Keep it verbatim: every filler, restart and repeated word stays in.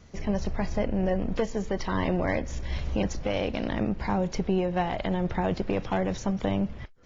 kind of suppress it, and then this is the time where it's, it's big, and I'm proud to be a vet, and I'm proud to be a part of something.